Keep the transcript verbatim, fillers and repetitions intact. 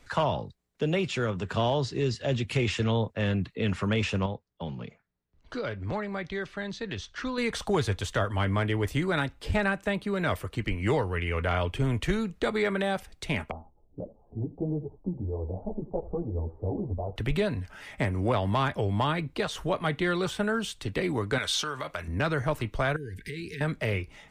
calls. The nature of the calls is educational and informational only. Good morning, my dear friends. It is truly exquisite to start my Monday with you, and I cannot thank you enough for keeping your radio dial tuned to W M N F Tampa. Let's sneak into the studio. The Healthy Sex Radio Show is about to begin. And well, my, oh my, guess what, my dear listeners? Today we're going to serve up another healthy platter of A M A.